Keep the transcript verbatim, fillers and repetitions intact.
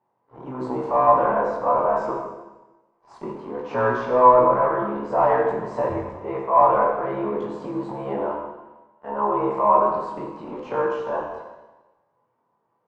Use me, Father, as but a vessel. Speak to your church, Lord, whatever you desire to be said here today, Father. I pray you would just use me in a, in a way, Father, to speak to your church that